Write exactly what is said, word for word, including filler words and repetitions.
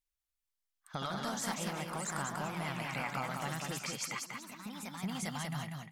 Lontoossa ei ole koskaan kolmea metriä kauempana Fliksistä. Niin se vain on.